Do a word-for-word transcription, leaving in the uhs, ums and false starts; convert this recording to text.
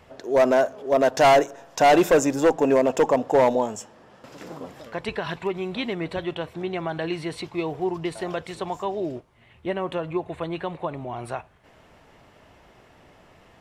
wana, wana taarifa zilizoko ni wanatoka mkoa wa Mwanza. Katika hatua nyingine imetajwa tathmini ya maandalizi ya siku ya uhuru Desemba tisa mwaka huu yanayotarajiwa kufanyika mkoani Mwanza.